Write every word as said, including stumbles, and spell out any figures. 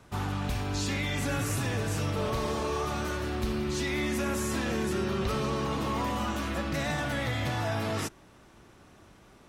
Jesus is the Lord. Jesus is the Lord. And every